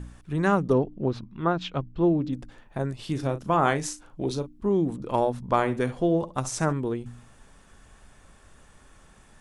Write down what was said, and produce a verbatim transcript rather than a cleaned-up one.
Rinaldo was much applauded, and his advice was approved of by the whole assembly.